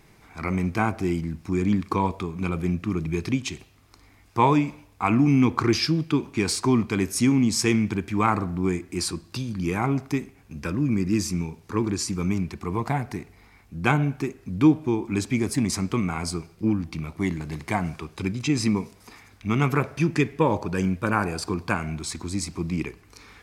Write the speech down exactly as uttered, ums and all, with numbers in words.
Rammentate il pueril coto nell'avventura di Beatrice? Poi alunno cresciuto che ascolta lezioni sempre più ardue e sottili e alte, da lui medesimo progressivamente provocate, Dante, dopo le spiegazioni di San Tommaso, ultima quella del canto tredicesimo, non avrà più che poco da imparare ascoltando, se così si può dire.